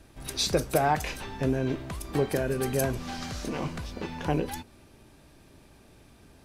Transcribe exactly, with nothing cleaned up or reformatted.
step back and then look at it again, you know, so kind of